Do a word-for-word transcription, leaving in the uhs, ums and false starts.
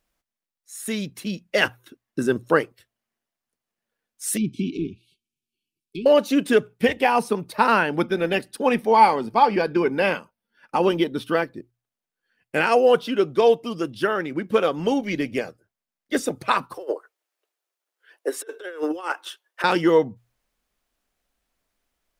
C T F is in Frank. C T F. I want you to pick out some time within the next twenty-four hours. If I were you, I'd do it now. I wouldn't get distracted. And I want you to go through the journey. We put a movie together. Get some popcorn and sit there and watch how your